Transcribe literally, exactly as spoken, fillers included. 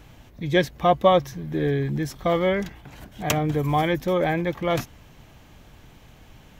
You just pop out the, this cover around the monitor and the cluster.